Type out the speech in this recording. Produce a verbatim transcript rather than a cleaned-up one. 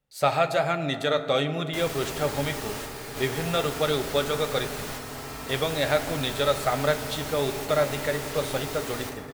ଶାହାଜାହାନ୍ ନିଜର ତୈମୁରୀୟ ପୃଷ୍ଠଭୂମିକୁ ବିଭିନ୍ନ ରୂପରେ ଉପଯୋଗ କରିଥିଲେ ଏବଂ ଏହାକୁ ନିଜର ସାମ୍ରାଜ୍ୟିକ ଉତ୍ତରାଧିକାରୀତ୍ୱ ସହିତ ଯୋଡ଼ିଥିଲେ ।